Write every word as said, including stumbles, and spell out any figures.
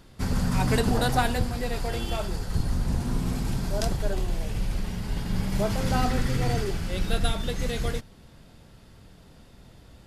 आकडे पुढे चाललेत म्हणजे रेकॉर्डिंग चालू. परत कर बटन दाबायची गरज नाही, एकदा दाबलं की रेकॉर्डिंग